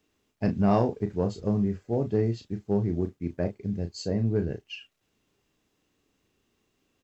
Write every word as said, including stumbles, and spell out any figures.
And now it was only four days before he would be back in that same village.